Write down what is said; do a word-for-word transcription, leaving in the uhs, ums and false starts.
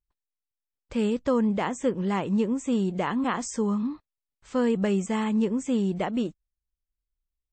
Thế Tôn đã dựng lại những gì đã ngã xuống, phơi bày ra những gì đã bị